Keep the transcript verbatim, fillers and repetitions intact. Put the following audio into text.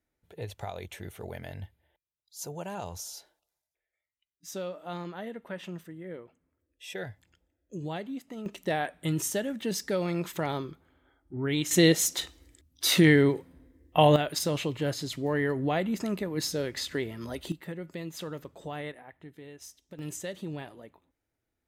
is probably true for women. So what else? So um, I had a question for you. Sure. Why do you think that instead of just going from racist to all-out social justice warrior, why do you think it was so extreme? Like, he could have been sort of a quiet activist, but instead he went, like,